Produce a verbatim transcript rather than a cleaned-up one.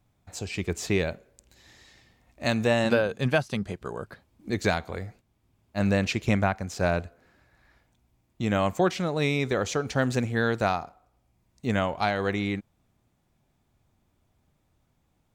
so she could see it. And then the investing paperwork. Exactly. And then she came back and said, you know, unfortunately, there are certain terms in here that, you know, I already